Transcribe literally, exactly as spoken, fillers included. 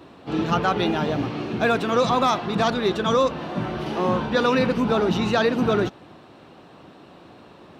ဒီဟာသားပညာရမှာအဲ့တော့ကျွန်တော်တို့အောက်ကမိသားစုတွေကျွန်တော်တို့ဟိုပြက်လုံးလေးတစ်ခုပြောလို့ရည်စရာလေးတစ်ခုပြောလို့